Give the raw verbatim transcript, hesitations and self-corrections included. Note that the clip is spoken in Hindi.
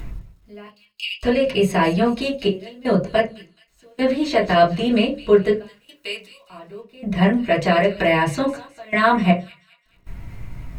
कैथोलिक ईसाइयों की केरल में उत्पत्ति सोलहवीं शताब्दी में पुर्तगाली पेद्रो आडो के धर्म प्रचारक प्रयासों का परिणाम है।